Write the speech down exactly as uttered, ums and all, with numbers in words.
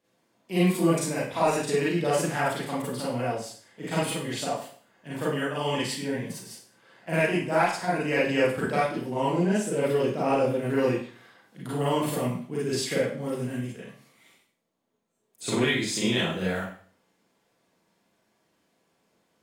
influence and that positivity doesn't have to come from someone else. It comes from yourself and from your own experiences. And I think that's kind of the idea of productive loneliness that I've really thought of and I've really grown from with this trip more than anything. So what have you seen out there?